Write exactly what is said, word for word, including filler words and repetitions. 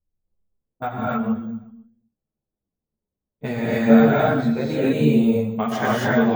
آآ، أنا بالنسبة لي يعني ما أعرفش حاجة